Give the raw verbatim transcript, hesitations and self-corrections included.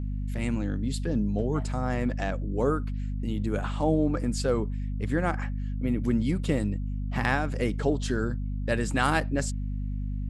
family room. You spend more time at work than you do at home. And so if you're not, I mean, when you can have a culture that is not necessarily